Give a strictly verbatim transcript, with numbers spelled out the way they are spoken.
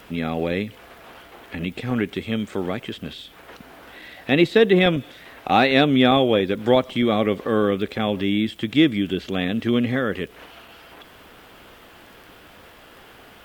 Yahweh, and he counted to him for righteousness. And he said to him, I am Yahweh that brought you out of Ur of the Chaldees to give you this land to inherit it.